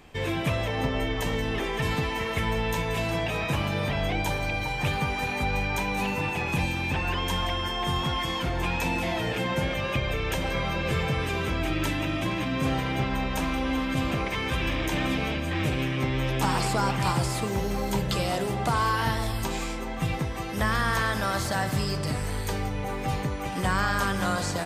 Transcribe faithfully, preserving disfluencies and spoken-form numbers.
Passo a passo quero paz na nossa vida, na nossa